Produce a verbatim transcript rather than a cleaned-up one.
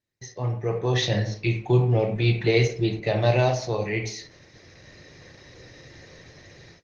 On proportions, it could not be placed with cameras or its